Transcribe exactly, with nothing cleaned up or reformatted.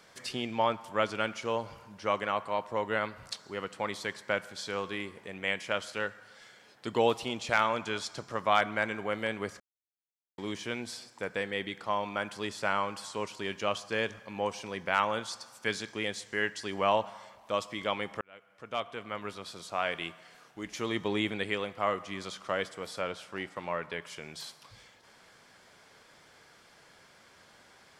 fifteen month residential drug and alcohol program. We have a twenty-six bed facility in Manchester. The goal of Teen Challenge is to provide men and women with solutions that they may become mentally sound, socially adjusted, emotionally balanced, physically and spiritually well, thus becoming produ- productive members of society. We truly believe in the healing power of Jesus Christ who has set us free from our addictions.